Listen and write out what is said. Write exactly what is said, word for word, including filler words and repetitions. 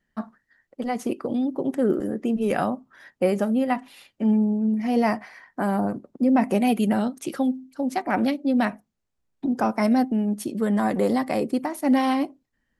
Ờ, thế là chị cũng cũng thử tìm hiểu. Thế giống như là ừm, hay là ờ, nhưng mà cái này thì nó chị không không chắc lắm nhé, nhưng mà có cái mà chị vừa nói đấy là cái Vipassana ấy,